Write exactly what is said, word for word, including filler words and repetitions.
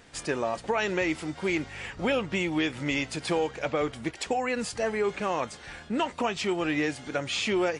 Still last, Brian May from Queen will be with me to talk about Victorian stereo cards. Not quite sure what it is, but I'm sure